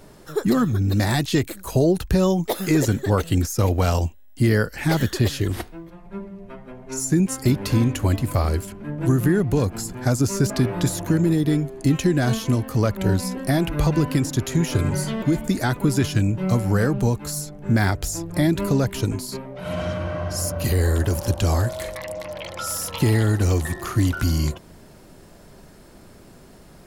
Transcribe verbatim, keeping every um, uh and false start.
Your magic cold pill isn't working so well. Here, have a tissue. Since eighteen twenty-five, Revere Books has assisted discriminating international collectors and public institutions with the acquisition of rare books, maps, and collections. Scared of the dark? Scared of creepy